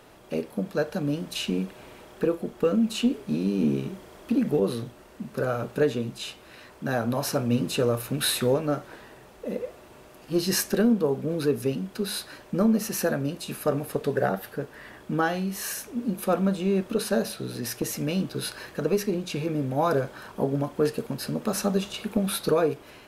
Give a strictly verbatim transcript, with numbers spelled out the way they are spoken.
é completamente preocupante e perigoso para a gente. A nossa mente ela funciona é, registrando alguns eventos, não necessariamente de forma fotográfica, mas em forma de processos, esquecimentos. Cada vez que a gente rememora alguma coisa que aconteceu no passado, a gente reconstrói